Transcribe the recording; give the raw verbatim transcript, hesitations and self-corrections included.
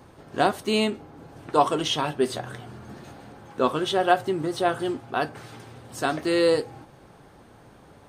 رفتیم داخل شهر بچرخیم داخل شهر رفتیم بچرخیم بعد سمت